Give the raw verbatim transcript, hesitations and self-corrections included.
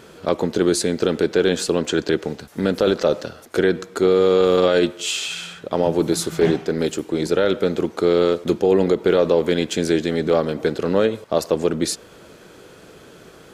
Acum trebuie să intrăm pe teren și să luăm cele trei puncte. Mentalitatea. Cred că aici am avut de suferit în meciul cu Israel, pentru că după o lungă perioadă au venit cincizeci de mii de oameni pentru noi. Asta vorbi